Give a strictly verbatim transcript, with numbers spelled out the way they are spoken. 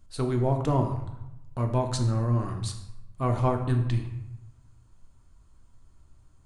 So we walked on, our box in our arms, our heart empty.